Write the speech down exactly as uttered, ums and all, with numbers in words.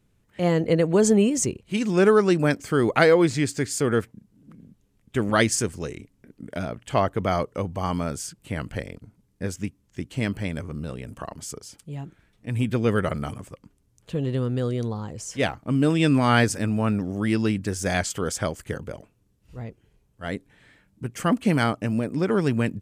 And and it wasn't easy. He literally went through, I always used to sort of derisively uh, talk about Obama's campaign as the, the campaign of a million promises. Yeah. And he delivered on none of them. Turned into a million lies. Yeah, a million lies and one really disastrous health care bill. Right. Right? But Trump came out and went literally went